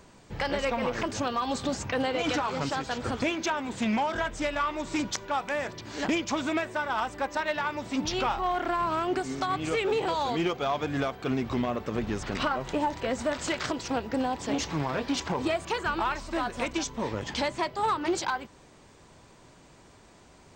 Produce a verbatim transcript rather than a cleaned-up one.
Կներեք, խնդրում եմ, ամուսնուս կներեք, շատ եմ խնդրում։ Ինչ ամուսին, մոռացի էլ ամուսին չկա, վերջ։ Ինչ ուզում ես արա, հասկացար էլ ամուսին չկա։ Մի խորա, հանգստացի մի հոտ։ Մի րոպե, ավելի լավ կլինի գումարը տվեք, ես գնամ։ Հա, իհարկե, ես վերջրեք, խնդրում եմ, գնացեք։ Ինչ գումար, էդ ինչ փող։ Ես քեզ ամեն ինչ ստացա։ Էդ ինչ փող էր։ Քեզ հետո ամեն ինչ արի